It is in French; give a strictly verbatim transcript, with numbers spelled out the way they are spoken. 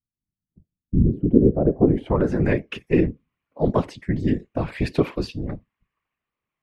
Il est soutenu par les productions Lazenec et, en particulier, par Christophe Rossignon.